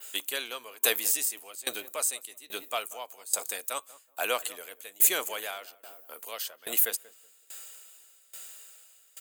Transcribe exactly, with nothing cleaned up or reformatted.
lesquels l'homme aurait avisé ses voisins de ne pas s'inquiéter, de ne pas le voir pour un certain temps, alors qu'il aurait planifié un voyage. Un proche a manifesté